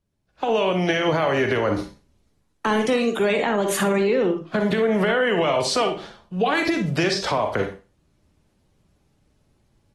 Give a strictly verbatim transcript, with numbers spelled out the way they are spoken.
Hello, New. How are you doing? I'm doing great, Alex. How are you? I'm doing very well. So, why did this topic